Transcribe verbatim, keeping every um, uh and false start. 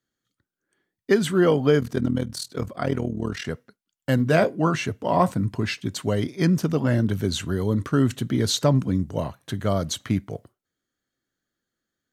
Israel lived in the midst of idol worship, and that worship often pushed its way into the land of Israel and proved to be a stumbling block to God's people.